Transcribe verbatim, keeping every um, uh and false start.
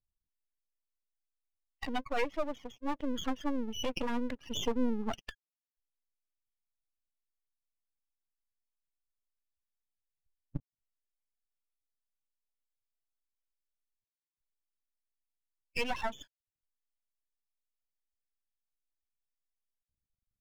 أنا كويسة، بس سمعت إن حصل مشاكل عندك في الشغل من وقت. ايه اللي حصل؟